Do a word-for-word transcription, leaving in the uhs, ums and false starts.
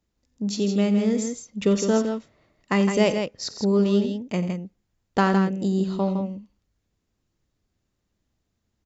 Jimenez, Joseph Isaac Schooling, and Tan Yee Hong.